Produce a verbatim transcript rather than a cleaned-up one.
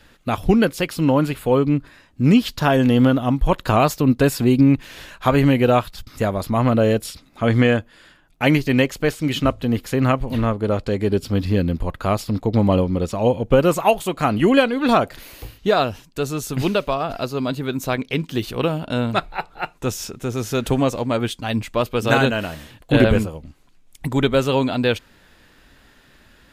nach hundertsechsundneunzig Folgen nicht teilnehmen am Podcast und deswegen habe ich mir gedacht, ja, was machen wir da jetzt? Habe ich mir eigentlich den nächstbesten geschnappt, den ich gesehen habe und habe gedacht, der geht jetzt mit hier in den Podcast und gucken wir mal, ob, wir das auch, ob er das auch so kann. Julian Übelhack. Ja, das ist wunderbar. Also manche würden sagen, endlich, oder? Äh, das, das ist äh, Thomas auch mal erwischt. Nein, Spaß beiseite. Nein, nein, nein. Gute ähm, Besserung. Gute Besserung an der Stelle.